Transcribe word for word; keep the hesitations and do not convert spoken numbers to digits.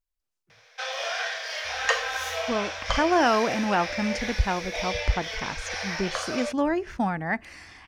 Well, hello and welcome to the Pelvic Health Podcast. This is Lori Forner,